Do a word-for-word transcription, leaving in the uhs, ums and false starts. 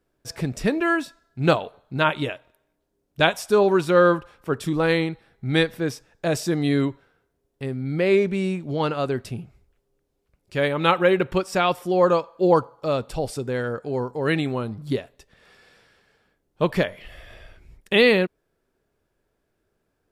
contenders? No, not yet. That's still reserved for Tulane, Memphis, S M U, and maybe one other team. Okay, I'm not ready to put South Florida or uh, Tulsa there or or anyone yet. Okay, and